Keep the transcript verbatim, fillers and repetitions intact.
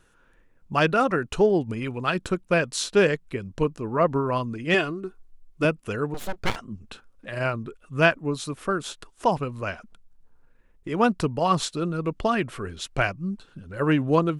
My daughter told me when I took that stick and put the rubber on the end that there was a patent, and that was the first thought of that. He went to Boston and applied for his patent, and every one of